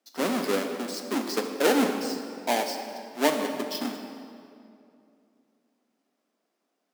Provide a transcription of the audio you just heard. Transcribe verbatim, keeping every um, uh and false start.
"Stranger who speaks of omens?" asked one of the chief.